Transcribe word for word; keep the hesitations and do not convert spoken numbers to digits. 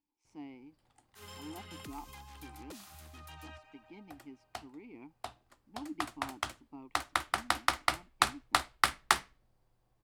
say a lucky drop kid was just beginning his career, nobody bothers about his opinions on anything.